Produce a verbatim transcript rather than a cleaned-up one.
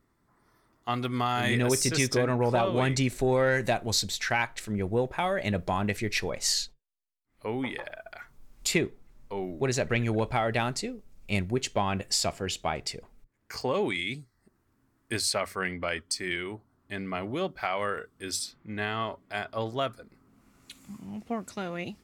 Onto my You know what to do. Go ahead and roll Chloe. That one d four that will subtract from your willpower and a bond of your choice. Oh, yeah. Two. Oh. What does that bring your willpower down to? And which bond suffers by two? Chloe is suffering by two, and my willpower is now at eleven. Oh, poor Chloe.